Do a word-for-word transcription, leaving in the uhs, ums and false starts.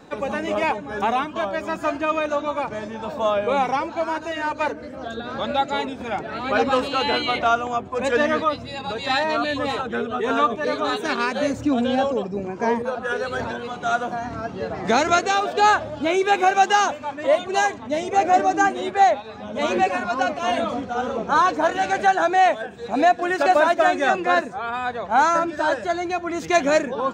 पता नहीं क्या हराम का पैसा समझा हुआ है लोगों का, वो हराम कमाते हैं यहाँ पर। बंदा कहाँ है दूसरा? मैं तो उसका घर बता रहा हूँ आपको, तेरे को बचाया मैंने, ये लोग तेरे को ऐसे हाथ दे इसकी उंगलियां तोड़ दूंगा। घर बता उसका, यहीं पे घर बता, एक मिनट यहीं पे घर बता, यहीं पे यहीं पे घर बताता है। हाँ घर लेके चल, हमें हमें पुलिस के साथ जाएंगे हम घर, हाँ हम साथ चलेंगे पुलिस के घर।